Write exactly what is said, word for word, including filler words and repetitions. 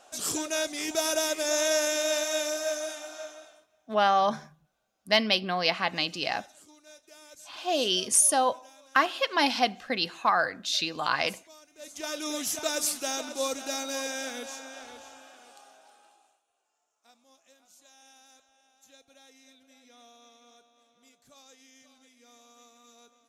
خونه میبرمه. Well, then Magnolia had an idea. Hey, so I hit my head pretty hard, she lied.